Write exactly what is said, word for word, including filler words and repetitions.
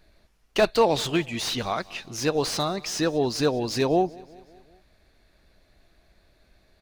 quatorze rue du Sirac, zéro cinq zéro zéro zéro